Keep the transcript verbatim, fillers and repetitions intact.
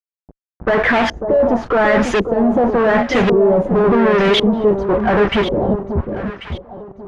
Tchaikovsky describes the sense of activity as building relationships with other people.